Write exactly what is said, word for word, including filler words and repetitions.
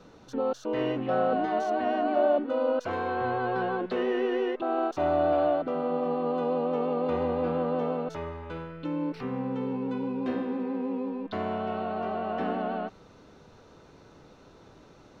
Los sueños en los antepasados.